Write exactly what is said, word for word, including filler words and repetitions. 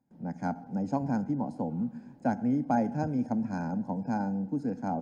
นะครับในช่องทางที่เหมาะสมจากนี้ไปถ้ามีคำถามของทางผู้สื่อข่าว